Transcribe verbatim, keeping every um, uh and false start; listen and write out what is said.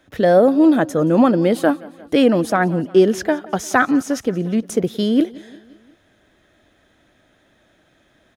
Plade, hun har taget numrene med sig. Det er nogle sange, hun elsker, og sammen så skal vi lytte til det hele.